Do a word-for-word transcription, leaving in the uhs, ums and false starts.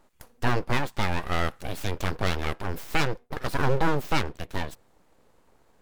De påstår att i sin kampanj att om femtio, alltså om de femtio tusen